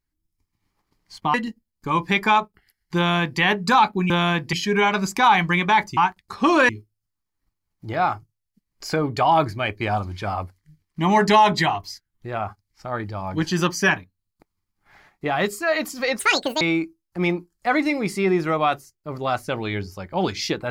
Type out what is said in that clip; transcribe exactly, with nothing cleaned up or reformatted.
Spotted. Go pick up the dead duck when you uh, shoot it out of the sky and bring it back to you. Not could. Yeah. So dogs might be out of a job. No more dog jobs. Yeah. Sorry, dogs. Which is upsetting. Yeah, it's uh, it's it's funny because I mean everything we see of these robots over the last several years is like, holy shit, that's